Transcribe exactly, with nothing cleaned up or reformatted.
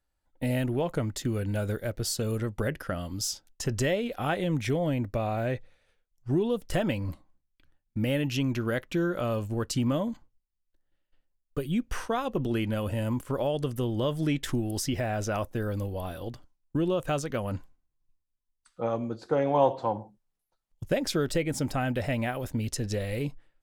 And welcome to another episode of Breadcrumbs. Today I am joined by Roelof Temming, Managing Director of Vortimo, but you probably know him for all of the lovely tools he has out there in the wild. Roelof, how's it going? Um, it's going well, Tom. Well, thanks for taking some time to hang out with me today.